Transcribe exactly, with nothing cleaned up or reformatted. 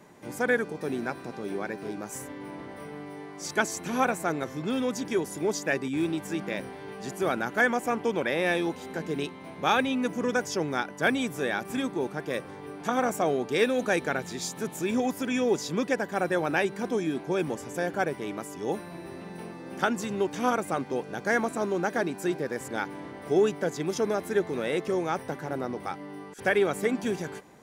干されることになったと言われています。しかし田原さんが不遇の時期を過ごした理由について、実は中山さんとの恋愛をきっかけにバーニングプロダクションがジャニーズへ圧力をかけ、田原さんを芸能界から実質追放するよう仕向けたからではないかという声もささやかれていますよ。肝心の田原さんと中山さんの仲についてですが、こういった事務所の圧力の影響があったからなのか、ふたりはせんきゅうひゃく